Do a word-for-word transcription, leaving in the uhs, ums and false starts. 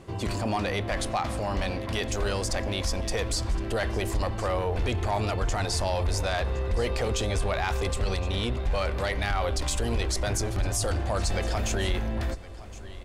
You can come onto Apex platform and get drills, techniques, and tips directly from a pro. The big problem that we're trying to solve is that great coaching is what athletes really need, but right now it's extremely expensive, and in certain parts of the country